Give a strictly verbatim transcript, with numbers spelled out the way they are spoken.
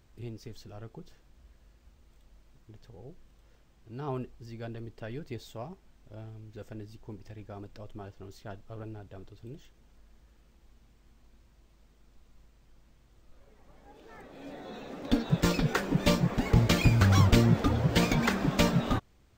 ይሄን ሴቭ ስላደረኩት ልተወው እና አሁን እዚህ ጋር እንደሚታዩት የሷ ዘፈን እዚህ ኮምፒውተር ጋር መጣሁት ማለት ነው። እስኪ አብረን አዳምጡ ትንሽ።